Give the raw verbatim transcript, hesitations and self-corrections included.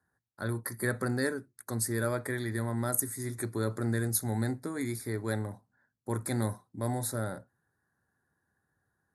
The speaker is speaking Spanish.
Algo que quería aprender, consideraba que era el idioma más difícil que podía aprender en su momento y dije, bueno, ¿por qué no? Vamos a...